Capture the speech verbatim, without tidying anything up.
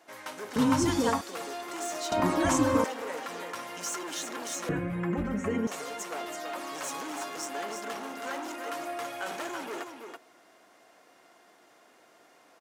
Привезете оттуда тысячи прекрасных фотографий, и все ваши друзья будут зависеть вас, ведь вы узнали другую планету. А в дорогу